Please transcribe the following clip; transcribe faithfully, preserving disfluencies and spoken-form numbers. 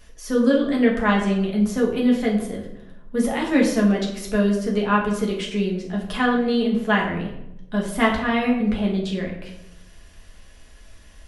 so little enterprising and so inoffensive, was ever so much exposed to the opposite extremes of calumny and flattery, of satire and panegyric.